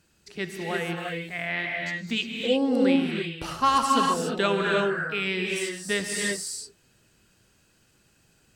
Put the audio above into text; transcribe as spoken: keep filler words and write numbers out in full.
kid's life, and the only possible donor is this